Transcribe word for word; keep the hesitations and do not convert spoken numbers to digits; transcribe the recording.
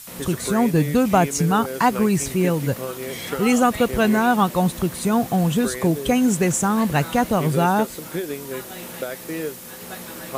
construction de deux bâtiments à Greasefield. Les entrepreneurs en construction ont jusqu'au quinze décembre à quatorze heures